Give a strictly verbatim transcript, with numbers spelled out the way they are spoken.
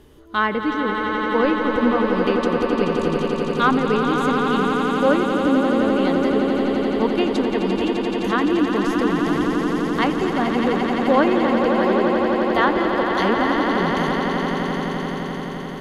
ఆ అడవిలో కోయ కుటుంబం ఉండే చోటుకు వెళ్తుంది. ఆమె వెళ్ళేసరికి కోయ కుటుంబంలోని అందరూ ఒకే చోట ఉండి ధాన్యం పోస్తూ ఉంటారు. అయితే వారిలో కోయ లాంటి వాళ్ళు దాదాపు ఐదారు ఉంటారు.